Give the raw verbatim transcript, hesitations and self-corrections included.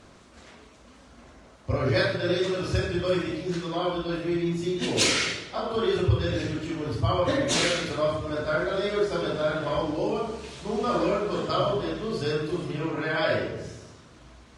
Projeto de lei número cento e dois, de quinze de nove de dois mil e vinte e cinco, autoriza o Poder Executivo Municipal a aplicar o nosso comentário da Lei Orçamentária Anual LOA, num valor total de duzentos mil reais.